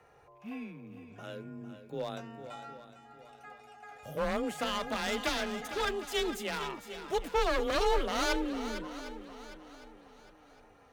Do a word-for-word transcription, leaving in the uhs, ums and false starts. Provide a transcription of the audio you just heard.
玉门关。黄沙百战穿金甲，不破楼兰。